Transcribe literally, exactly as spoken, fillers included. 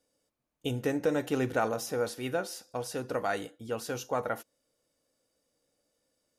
Intenten equilibrar les seves vides, el seu treball i els seus quatre fills.